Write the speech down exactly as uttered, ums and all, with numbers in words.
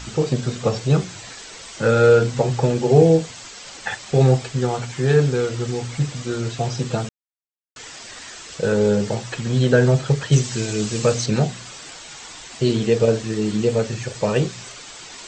Donc si tout se passe bien. Euh, donc en gros, pour mon client actuel, je m'occupe de son site internet. Euh, donc lui, il a une entreprise de, de bâtiment et il est basé, il est basé sur Paris.